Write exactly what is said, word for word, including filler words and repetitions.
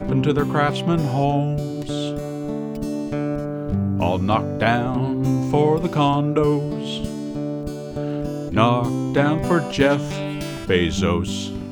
into their craftsman homes, all knocked down for the condos, knocked down for Jeff Bezos.